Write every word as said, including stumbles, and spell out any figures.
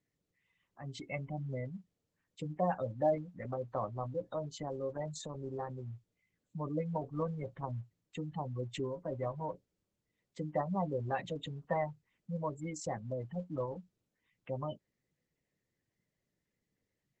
Anh chị em thân mến, chúng ta ở đây để bày tỏ lòng biết ơn cha Lorenzo Milani, một linh mục luôn nhiệt thành, trung thành với Chúa và giáo hội. Chính cái Ngài để lại cho chúng ta như một di sản đầy thách đố. Cảm ơn.